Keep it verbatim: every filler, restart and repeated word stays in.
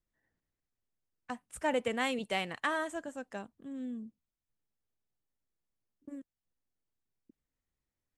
あ、疲れてないみたいな。ああ、そっかそっか。うん。うん。